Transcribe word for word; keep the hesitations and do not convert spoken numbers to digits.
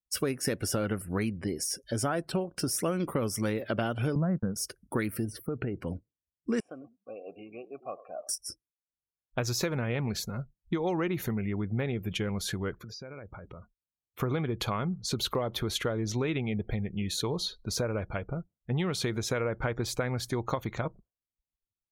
this week's episode of Read This, as I talk to Sloane Crosley about her latest, Grief is for People. Listen wherever you get your podcasts. As a seven a m listener, you're already familiar with many of the journalists who work for the Saturday paper. For a limited time, subscribe to Australia's leading independent news source, the Saturday paper, and you'll receive the Saturday paper's stainless steel coffee cup